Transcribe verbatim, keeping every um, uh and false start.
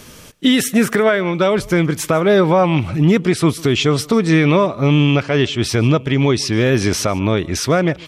И с нескрываемым удовольствием представляю вам не присутствующего в студии, но находящегося на прямой связи со мной и с вами